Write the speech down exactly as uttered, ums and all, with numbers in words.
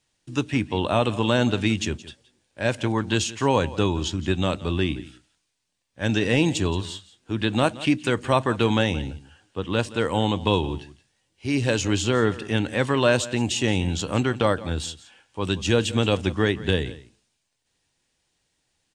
the people out of the land of Egypt afterward destroyed those who did not believe. And the angels who did not keep their proper domain, but left their own abode, he has reserved in everlasting chains under darkness for the judgment of the great day.